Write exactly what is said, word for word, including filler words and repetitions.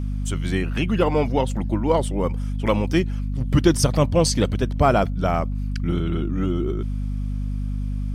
se faisait régulièrement voir sur le couloir, sur la, sur la montée, ou peut-être certains pensent qu'il a peut-être pas la, la, le, le,